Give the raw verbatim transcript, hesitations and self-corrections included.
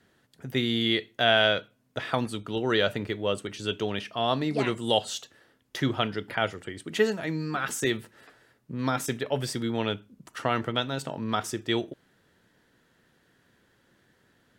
the uh, the Hounds of Glory, I think it was, which is a Dornish army, yes. would have lost two hundred casualties, which isn't a massive, massive deal. Obviously, we want to try and prevent that. It's not a massive deal.